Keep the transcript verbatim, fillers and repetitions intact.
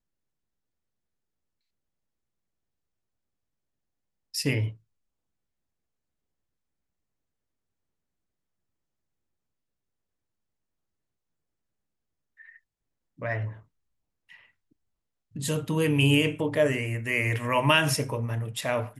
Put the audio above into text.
Sí, bueno. Yo tuve mi época de, de romance con Manu Chao.